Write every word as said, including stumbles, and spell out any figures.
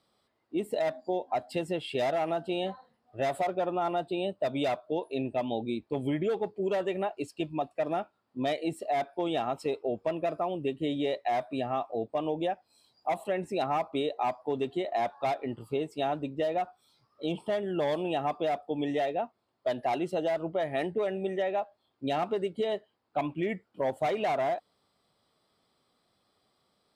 इस ऐप को अच्छे से शेयर आना चाहिए, रेफर करना आना चाहिए, तभी आपको इनकम होगी। तो वीडियो को पूरा देखना, स्किप मत करना। मैं इस ऐप को यहाँ से ओपन करता हूँ। देखिए ये ऐप यहाँ ओपन हो गया। अब फ्रेंड्स यहाँ पे आपको देखिए ऐप का इंटरफेस यहाँ दिख जाएगा। इंस्टेंट लोन यहाँ पे आपको मिल जाएगा, पैंतालीस हजार रुपये हैंड टू हैंड मिल जाएगा। यहाँ पे देखिए कंप्लीट प्रोफाइल आ रहा है।